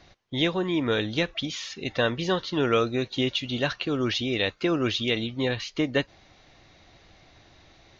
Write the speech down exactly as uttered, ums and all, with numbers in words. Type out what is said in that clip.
Hieronyme Liapis est un byzantinologue qui étudie l'archéologie et la théologie à l'université d'Athènes.